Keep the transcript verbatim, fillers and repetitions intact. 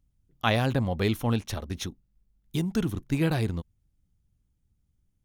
അയാൾടെ mobile ഫോണിൽ ഛർദ്ദിച്ചു. എന്തൊരു വൃത്തികേടായിരുന്നു.